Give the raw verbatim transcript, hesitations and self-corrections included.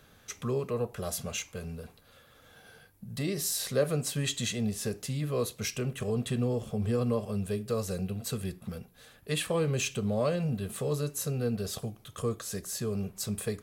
Blut oder Plasmaspenden. Dies lebenswichtige Initiative ist bestimmt Grund genug, um hier noch einen Weg der Sendung zu widmen. Ich freue mich, dem Moin, den Vorsitzenden des Rückdrücksektion zum Fake